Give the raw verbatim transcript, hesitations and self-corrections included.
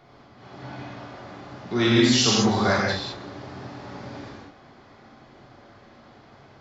Плейлист, чтобы бухать.